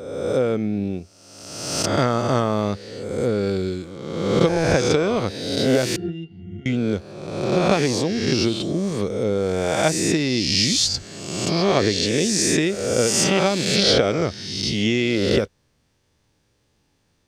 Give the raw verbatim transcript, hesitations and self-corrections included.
euh, un, un euh, commentateur qui a fait une comparaison que je trouve euh, assez juste avec Gmail, c'est euh, Siram Kishan qui est qui a